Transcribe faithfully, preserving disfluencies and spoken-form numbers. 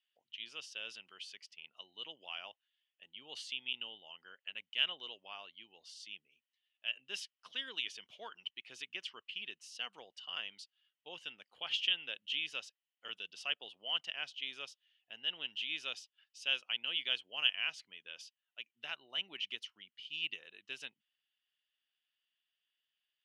Jesus says in verse sixteen, a little while, and you will see me no longer, and again a little while you will see me. And this clearly is important because it gets repeated several times, both in the question that Jesus or the disciples want to ask Jesus, and then when Jesus says, I know you guys want to ask me this, like that language gets repeated. It doesn't